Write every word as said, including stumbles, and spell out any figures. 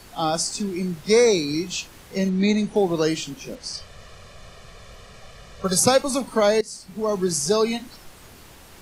us to engage in meaningful relationships. For disciples of Christ who are resilient,